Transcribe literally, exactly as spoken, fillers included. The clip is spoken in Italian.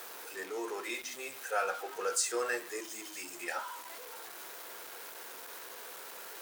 le loro origini tra la popolazione dell'Illiria.